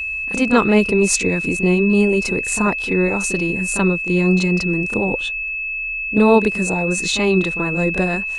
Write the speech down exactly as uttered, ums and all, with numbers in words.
I did not make a mystery of his name merely to excite curiosity, as some of the young gentlemen thought, nor because I was ashamed of my low birth.